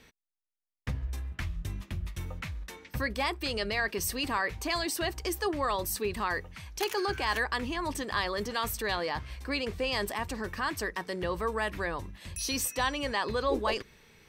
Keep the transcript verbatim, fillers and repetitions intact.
Forget being America's sweetheart. Taylor Swift is the world's sweetheart. Take a look at her on Hamilton Island in Australia, greeting fans after her concert at the Nova Red Room. She's stunning in that little white